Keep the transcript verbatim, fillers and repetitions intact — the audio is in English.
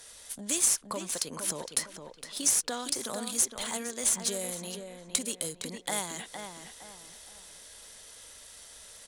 This comforting thought, he started on his perilous journey to the open air.